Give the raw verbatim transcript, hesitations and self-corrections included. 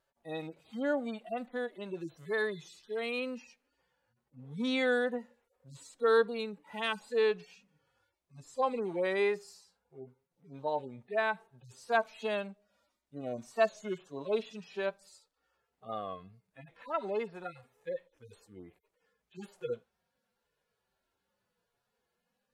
And here we enter into this very strange, weird, disturbing passage in so many ways, involving death, deception, you know, incestuous relationships. Um, and it kind of lays it on thick this week. Just the